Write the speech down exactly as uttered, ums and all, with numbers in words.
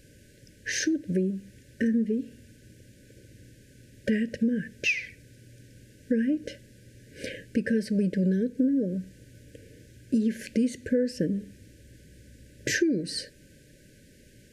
Should we envy that much, right? Because we do not know if this person choose